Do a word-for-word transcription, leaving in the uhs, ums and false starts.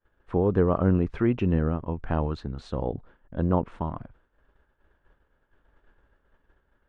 For there are only three genera of powers in the soul, and not five.